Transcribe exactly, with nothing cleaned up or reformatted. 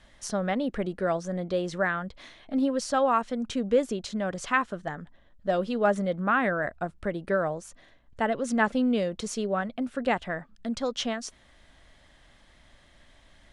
So many pretty girls in a day's round, and he was so often too busy to notice half of them, though he was an admirer of pretty girls, that it was nothing new to see one and forget her, until chance